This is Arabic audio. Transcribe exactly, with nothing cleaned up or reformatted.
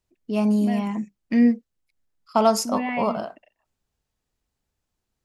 يعني. بس امم خلاص. أو... ويعني أو...